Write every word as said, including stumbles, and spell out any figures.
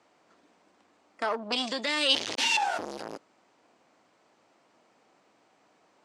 Kaog bildo day.